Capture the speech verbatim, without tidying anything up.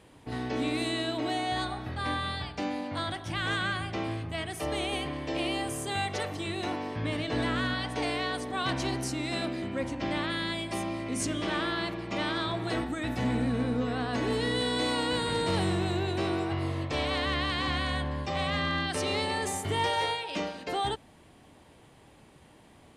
Recognize it's your life now in review. And as you stay for the